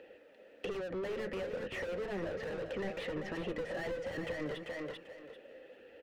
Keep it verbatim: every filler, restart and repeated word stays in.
He would later be able to trade in our notes early connections when he decided to enter industry.